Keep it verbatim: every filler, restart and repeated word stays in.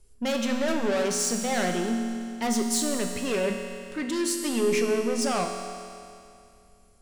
Major Milroy's severity, as it soon appeared, produced the usual result.